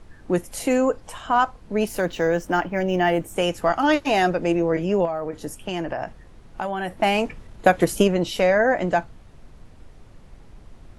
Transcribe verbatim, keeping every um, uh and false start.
with two top researchers, not here in the United States where I am, but maybe where you are, which is Canada. I want to thank Doctor Stephen Scherer and Doctor